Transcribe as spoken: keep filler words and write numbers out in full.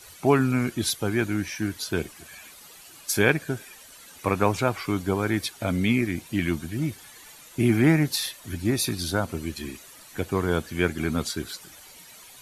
подпольную исповедующую церковь. Церковь, продолжавшую говорить о мире и любви и верить в десять заповедей, которые отвергли нацисты.